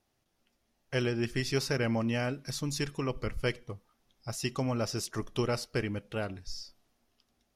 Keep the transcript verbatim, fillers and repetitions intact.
El edificio ceremonial es un círculo perfecto, así como las estructuras perimetrales.